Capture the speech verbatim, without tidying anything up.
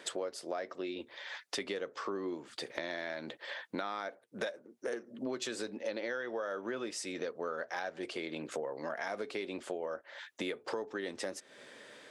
It's what's likely to get approved, and not that, that which is an, an area where I really see that we're advocating for. When we're advocating for the appropriate intensity